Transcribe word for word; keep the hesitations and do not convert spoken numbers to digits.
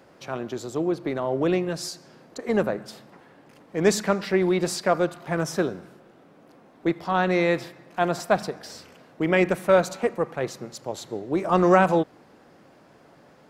Challenges has always been our willingness to innovate. In this country, we discovered penicillin. We pioneered anesthetics. We made the first hip replacements possible. We unraveled